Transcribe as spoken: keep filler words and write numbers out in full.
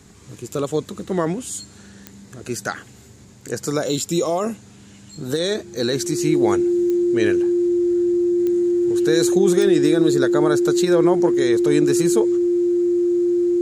Aquí está la foto que tomamos. Aquí está. Esta es la H D R de el H T C One. Mírenla. Ustedes juzguen y díganme si la cámara está chida o no, porque estoy indeciso.